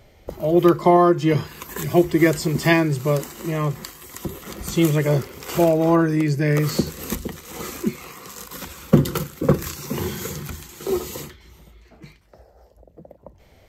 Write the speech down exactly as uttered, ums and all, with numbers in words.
older cards, you, you hope to get some tens, but, you know, it seems like a tall order these days.